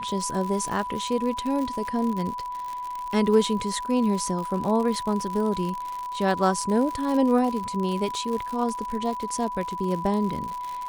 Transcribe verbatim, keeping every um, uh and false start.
conscious of this after she had returned to the convent, and wishing to screen herself from all responsibility, she had lost no time in writing to me that she would cause the projected supper to be abandoned,